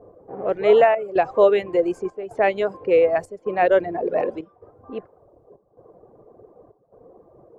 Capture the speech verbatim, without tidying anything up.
Ornella es la joven de dieciséis años que asesinaron en Alberdi. Y